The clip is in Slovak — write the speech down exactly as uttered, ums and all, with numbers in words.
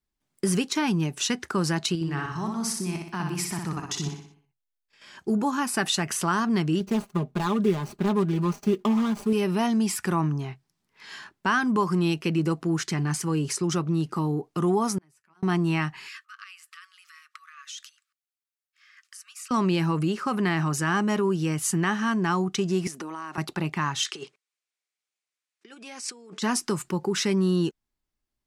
Zvyčajne všetko začína honosne a vystatovačne. U Boha sa však slávne víťazstvo pravdy a spravodlivosti ohlasuje veľmi skromne. Pán Boh niekedy dopúšťa na svojich služobníkov rôzne sklamania a aj zdanlivé porážky. Zmyslom jeho výchovného zámeru je snaha naučiť ich zdolávať prekážky. Ľudia sú často v pokušení